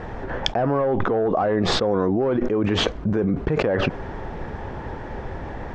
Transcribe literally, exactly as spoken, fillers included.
emerald, gold, iron, stone, or wood, it would just, the pickaxe